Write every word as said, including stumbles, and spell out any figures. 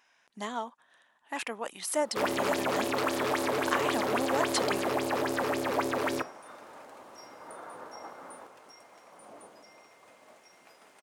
Now, after what you said to me the other night, I don't know what to do.